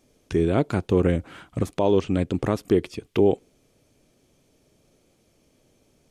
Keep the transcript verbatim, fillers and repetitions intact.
да, которые расположены на этом проспекте, то